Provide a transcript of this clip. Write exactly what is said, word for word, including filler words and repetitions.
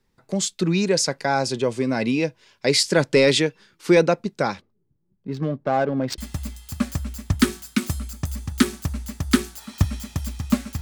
construir essa casa de alvenaria, a estratégia foi adaptar. Eles montaram uma